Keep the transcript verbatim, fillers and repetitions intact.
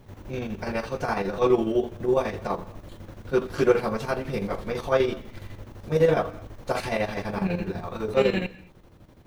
อืมอันนี้เข้าใจแล้วก็รู้ด้วยแต่คือคือโดยธรรมชาติที่เพลงแบบไม่ค่อยไม่ได้แบบจะแคร์ใครขนาดนั้นอยู่แล้วเออก็เลย